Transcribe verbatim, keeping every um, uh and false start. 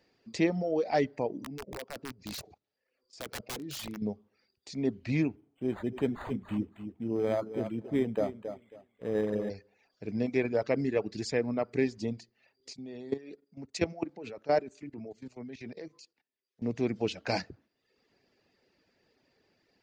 Mutemo weAIPA wakatobviswa. Saka pari zvino tine bill revacancy bill iro riri kuenda rinenge rakamirira kuti risainwe napresident. Tine mutemo uripo zvakare Freedom of Information Act unotoripo zvakare.